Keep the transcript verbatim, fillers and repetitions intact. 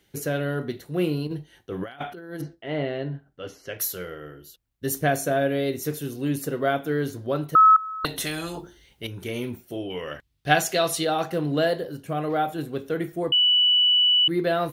center between the Raptors and the Sixers. This past Saturday, the Sixers lose to the Raptors one ten to two in Game four. Pascal Siakam led the Toronto Raptors with thirty-four rebounds,